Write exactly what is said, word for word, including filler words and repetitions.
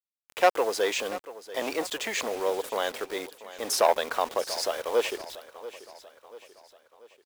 capitalization, and the institutional role of philanthropy in solving complex societal issues.